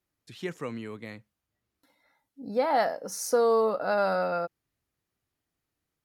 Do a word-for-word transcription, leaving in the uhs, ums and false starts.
to hear from you again. Yeah, so uh